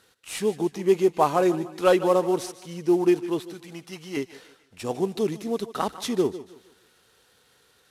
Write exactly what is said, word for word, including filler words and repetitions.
উচ্চ গতিবেগে পাহাড়ের উত্তরাই বরাবর স্কি দৌড়ের প্রস্তুতি নিতে গিয়ে জগন তো রীতিমতো কাঁপছিল।